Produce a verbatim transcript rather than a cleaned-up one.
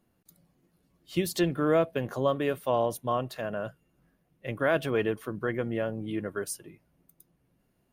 Houston grew up in Columbia Falls, Montana, and graduated from Brigham Young University.